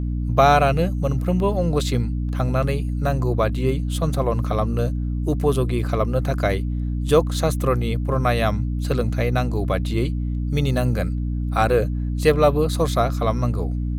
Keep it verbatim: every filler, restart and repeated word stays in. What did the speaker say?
बारानो मोनफ्रोमबो अंगसिम थांनानै नांगौ बादियै सनसालन खालामनो उपयोगी खालामनो थाखाय योग शास्त्रनि प्राणायाम सोलोंथाय नांगौ बादियै मिनिनांगोन आरो जेब्लाबो सरसा खालामनांगौ।